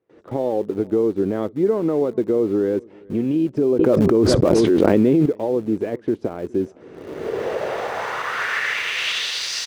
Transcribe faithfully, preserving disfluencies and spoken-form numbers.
called the Gozer. Now, if you don't know what the Gozer is, you need to look up Ghostbusters. I named all of these exercises